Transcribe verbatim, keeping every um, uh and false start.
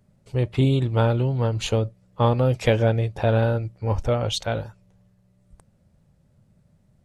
به پیل معلومم شد آنان که غنی ترند محتاج ترند.